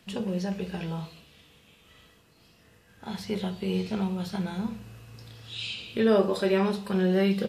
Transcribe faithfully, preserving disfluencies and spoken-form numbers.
Coba bisa pikir lo. Así rapidito nos pasa nada. Y luego cogeríamos con el dedito